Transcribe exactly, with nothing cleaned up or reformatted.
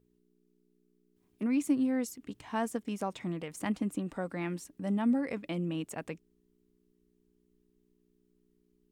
In recent years, because of these alternative sentencing programs, the number of inmates at the